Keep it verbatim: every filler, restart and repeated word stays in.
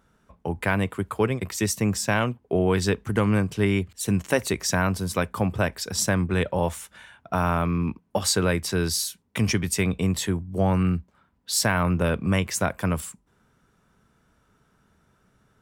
organic recording, existing sound, or is it predominantly synthetic sounds and it's like complex assembly of um, oscillators contributing into one sound that makes that kind of